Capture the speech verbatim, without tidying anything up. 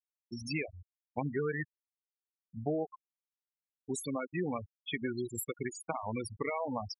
сделал. Он говорит, Бог установил нас через Иисуса Христа. Он избрал нас